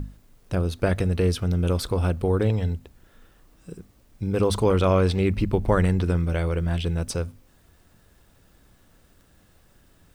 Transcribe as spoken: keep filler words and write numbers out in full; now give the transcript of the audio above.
That was back in the days when the middle school had boarding, and middle schoolers always need people pouring into them, but I would imagine that's a